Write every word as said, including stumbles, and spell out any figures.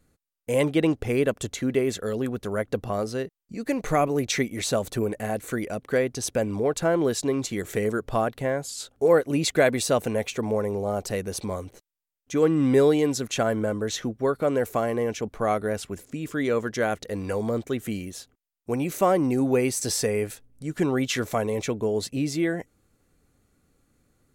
and getting paid up to two days early with direct deposit, you can probably treat yourself to an ad-free upgrade to spend more time listening to your favorite podcasts, or at least grab yourself an extra morning latte this month. Join millions of Chime members who work on their financial progress with fee-free overdraft and no monthly fees. When you find new ways to save, you can reach your financial goals easier